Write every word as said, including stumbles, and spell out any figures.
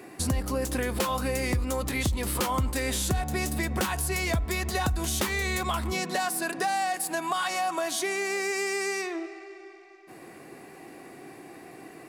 Зникли тривоги і внутрішні фронти. Шепіт, вібрація, бід для душі, магніт для сердець, немає межі.